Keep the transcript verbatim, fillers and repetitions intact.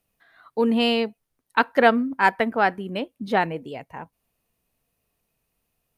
उन्हें अक्रम आतंकवादी ने जाने दिया था।